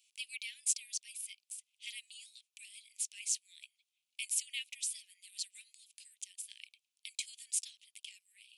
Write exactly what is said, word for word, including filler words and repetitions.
They were downstairs by six, had a meal of bread and spiced wine, and soon after seven there was a rumble of carts outside, and two of them stopped at the cabaret.